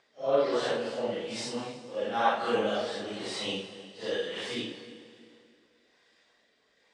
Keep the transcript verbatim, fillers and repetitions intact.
Orioles have performed decently, but not good enough to lead the team to defeat